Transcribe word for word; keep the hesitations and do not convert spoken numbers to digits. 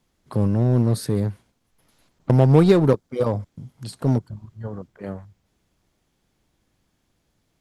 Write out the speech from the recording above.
Como no, no sé. Como muy europeo. Es como que muy europeo.